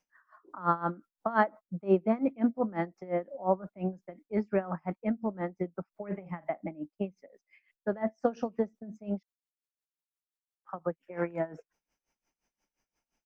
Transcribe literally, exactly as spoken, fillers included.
Um, but they then implemented all the things that Israel had implemented before they had that many cases. So that's social distancing, public areas,